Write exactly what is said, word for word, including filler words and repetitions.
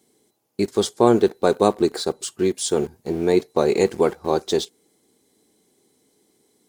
It was funded by public subscription and made by Edward Hodges.